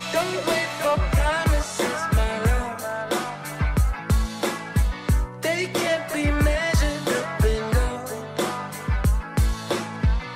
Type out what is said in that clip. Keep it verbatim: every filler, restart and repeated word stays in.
Don't wait for promises, my love. They can't be measured up in gold.